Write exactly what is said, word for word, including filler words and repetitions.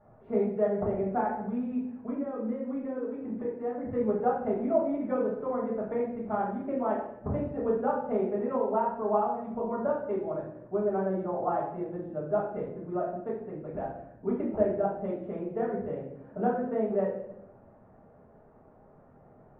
changed everything. In fact, we we know men, we know that we can fix everything with duct tape. You don't need to go to the store and get the fancy kind. You can like fix it with duct tape, and it'll last for a while, and then you put more duct tape on it. Women, I know you don't like the invention of duct tape because we like to fix things like that. We can say duct tape changed everything. Another thing that